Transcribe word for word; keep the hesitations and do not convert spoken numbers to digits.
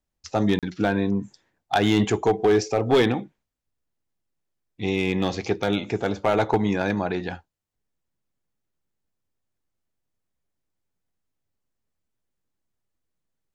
también el plan en, ahí en Chocó puede estar bueno. Eh, no sé qué tal, qué tal es para la comida de mar ella.